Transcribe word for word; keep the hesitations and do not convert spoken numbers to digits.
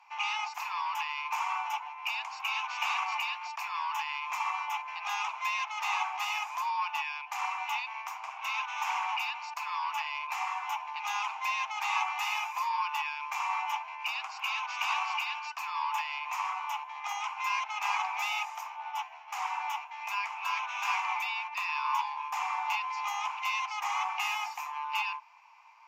It's Tony. It's, it's, it's, it's Tony. Another mid, mid, mid morning. It, it, it's Tony. Another mid, mid, mid morning. It's, it's, it's, it's Tony. Knock, knock me. Knock, knock, knock me down. It's, it's, it's, it's.